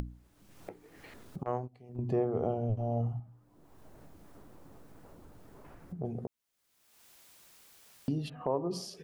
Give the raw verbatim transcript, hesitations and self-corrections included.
ممكن تبقى مفيش خالص.